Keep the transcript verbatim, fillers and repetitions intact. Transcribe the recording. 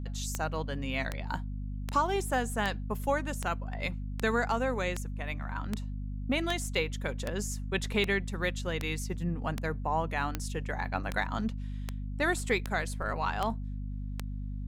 settled in the area. Polly says that before the subway, there were other ways of getting around, mainly stagecoaches, which catered to rich ladies who didn't want their ball gowns to drag on the ground. There were streetcars for a while.